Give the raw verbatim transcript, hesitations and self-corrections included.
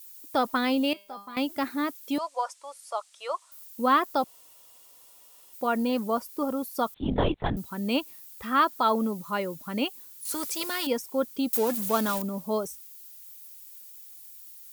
तपाईँले तपाईँकहाँ त्यो वस्तु सकियो वा तपाईँले पर्ने वस्तुहरू सकिँदैछन् भन्ने थाहा पाउनुभयो भने सूचीमा यसको टिपोट बनाउनुहोस्।